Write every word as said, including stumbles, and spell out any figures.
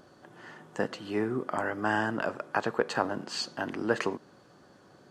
that you are a man of adequate talents and little